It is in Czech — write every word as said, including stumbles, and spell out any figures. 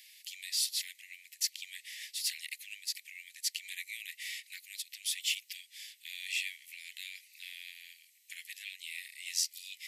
sociálně problematickými, sociálně ekonomicky problematickými regiony. Nakonec o tom svědčí to, že vláda pravidelně jezdí